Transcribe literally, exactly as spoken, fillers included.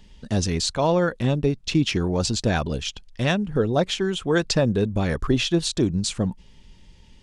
as a scholar and a teacher was established, and her lectures were attended by appreciative students from